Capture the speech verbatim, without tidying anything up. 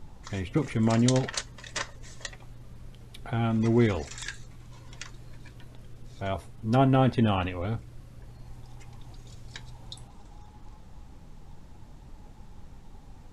instruction manual and the wheel. About nine ninety-nine it were.